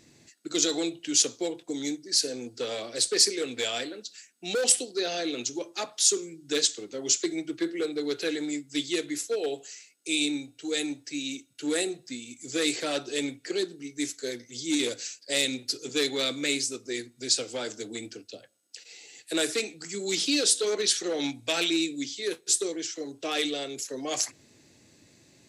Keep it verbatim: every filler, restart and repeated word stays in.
because I wanted to support communities, and uh, especially on the islands. Most of the islands were absolutely desperate. I was speaking to people and they were telling me the year before, in twenty twenty, they had an incredibly difficult year and they were amazed that they, they survived the winter time. And I think you, we hear stories from Bali, we hear stories from Thailand, from Africa,